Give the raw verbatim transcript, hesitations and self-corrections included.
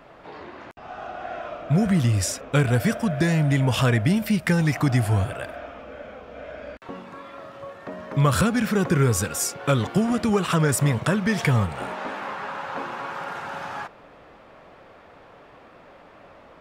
موبيليس، الرفيق الدائم للمحاربين في كان للكوديفوار. مخابر فرات الرازرز، القوة والحماس من قلب الكان.